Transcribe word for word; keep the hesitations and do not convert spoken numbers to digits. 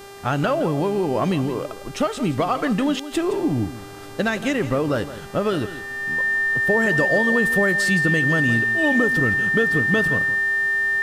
I know. Whoa, whoa, whoa. I mean, trust me, bro. I've been doing shit too, and I get it, bro. Like, forehead. The only way forehead sees to make money is oh, meth run, meth run, meth run.